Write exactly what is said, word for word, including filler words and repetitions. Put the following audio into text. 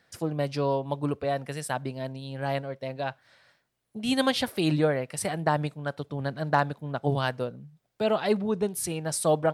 full medyo magulo pa yan kasi sabi nga ni Ryan Ortega, hindi naman siya failure eh kasi ang dami kong natutunan, ang dami kong nakuha doon. Pero I wouldn't say na sobrang